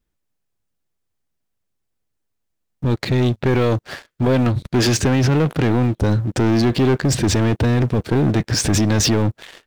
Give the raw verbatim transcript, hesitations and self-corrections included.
Ok, pero bueno, pues usted me hizo la pregunta, entonces yo quiero que usted se meta en el papel de que usted sí nació